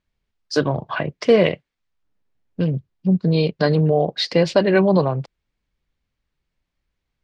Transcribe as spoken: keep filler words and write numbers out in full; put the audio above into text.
ズボンを履いて、うん、ほんとに何も指定されるものなん